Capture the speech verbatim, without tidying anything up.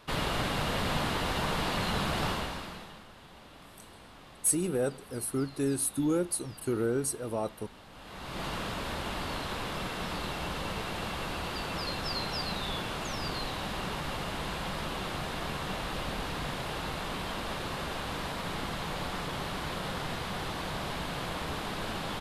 Cevert erfüllte Stewarts und Tyrrells Erwartungen.